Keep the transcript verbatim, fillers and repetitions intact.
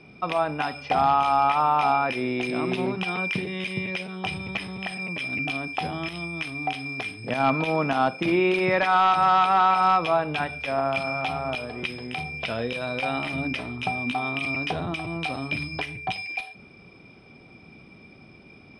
वनचारी Yamuna Tirah वनचारी Yamuna Tirah वनचारी Jai Radha Madhav